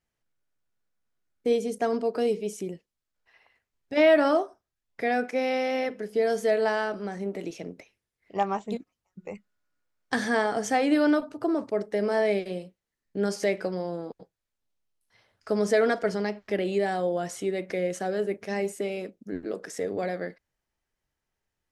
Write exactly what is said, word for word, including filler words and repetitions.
Sí, sí está un poco difícil, pero creo que prefiero ser la más inteligente. La más Y- inteligente. Ajá, o sea, y digo, no como por tema de, no sé, como, como ser una persona creída o así de que sabes de que, ay, sé lo que sé, whatever.